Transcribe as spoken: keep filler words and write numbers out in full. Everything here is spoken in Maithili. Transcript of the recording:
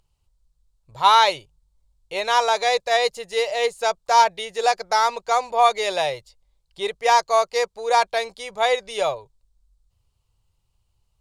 भाय, एना लगैत अछि जे एहि सप्ताह डीजलक दाम कम भऽ गेल अछि। कृपया क के पूरा टंकी भरि दियौ।